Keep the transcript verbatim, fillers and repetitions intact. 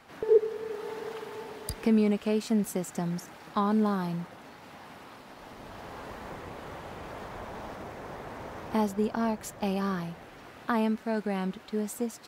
Communication systems online. As the Ark's A I, I am programmed to assist